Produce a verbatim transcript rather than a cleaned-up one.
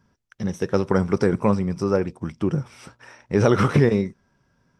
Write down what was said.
En este caso, por ejemplo, tener conocimientos de agricultura. Es algo que,